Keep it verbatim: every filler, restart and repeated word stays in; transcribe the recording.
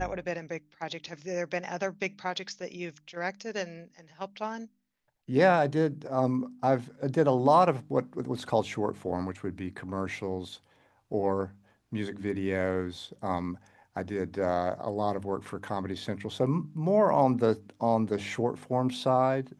that would have been a big project. Have there been other big projects that you've directed and, and helped on? Yeah, I did. Um, I've I did a lot of what what's called short form, which would be commercials or music videos. Um, I did uh, a lot of work for Comedy Central, so m- more on the on the short form side